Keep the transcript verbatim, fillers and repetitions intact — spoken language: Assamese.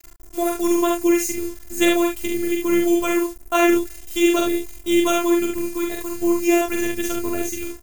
মই অনুমান কৰিছিলোঁ যে মই খেলিমেলি কৰিব পাৰোঁ আৰু সেইবাবে এইবাৰ মই নতুনকৈ এখন বঢ়িয়া প্ৰেজেণ্টেশ্যন বনাইছিলোঁ।